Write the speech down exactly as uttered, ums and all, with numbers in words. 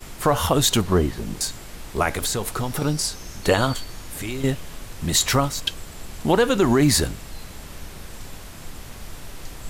for a host of reasons. Lack of self-confidence, doubt, fear, mistrust, whatever the reason.